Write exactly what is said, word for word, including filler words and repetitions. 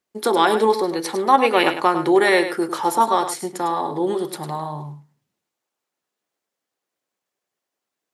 진짜 많이 들었었는데 잔나비가 약간 노래 그 가사가 진짜 너무 좋잖아.